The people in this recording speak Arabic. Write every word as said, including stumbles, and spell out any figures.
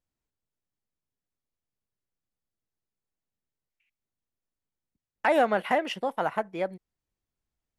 ايوه، ما الحياه مش هتقف على حد يا ابني.